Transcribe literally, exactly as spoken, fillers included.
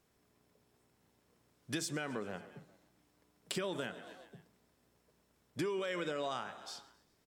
dismember them, kill them, do away with their lives.